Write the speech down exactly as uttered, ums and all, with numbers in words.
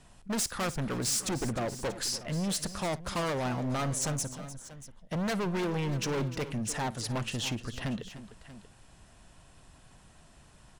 Miss Carpenter was stupid about books, and used to call Carlyle nonsensical, and never really enjoyed Dickens half as much as she pretended.